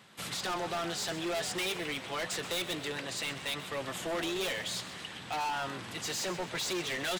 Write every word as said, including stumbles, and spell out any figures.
stumbled onto some U S Navy reports that they've been doing the same thing for over forty years. Um, it's a simple procedure. No